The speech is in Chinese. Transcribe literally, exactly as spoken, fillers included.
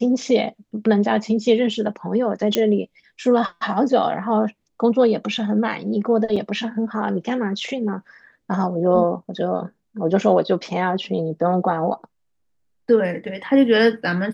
亲戚，不能叫亲戚，认识的朋友在这里住了好久，然后工作也不是很满意，过得也不是很好，你干嘛去呢？然后我就我就我就说我就偏要去，你不用管我。对对，他就觉得咱们